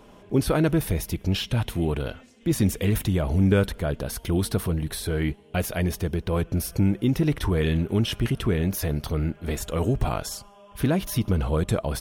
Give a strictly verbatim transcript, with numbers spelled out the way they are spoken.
und zu einer befestigten Stadt wurde. Bis ins elfte Jahrhundert galt das Kloster von Luxeuil als eines der bedeutendsten intellektuellen und spirituellen Zentren Westeuropas. Vielleicht sieht man heute aus